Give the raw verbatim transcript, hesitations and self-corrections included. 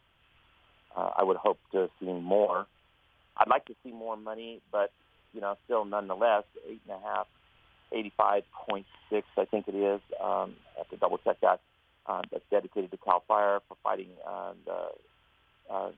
Uh, I would hope to see more. I'd like to see more money, but, you know, still nonetheless, eight and a half, eighty-five point six, I think it is. Um, I have to double check that. Uh, that's dedicated to CAL FIRE for fighting uh, the uh,